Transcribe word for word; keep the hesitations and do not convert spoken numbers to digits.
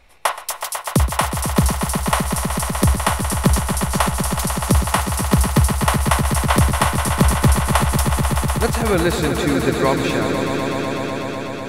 Let's have a listen to the drum shadow.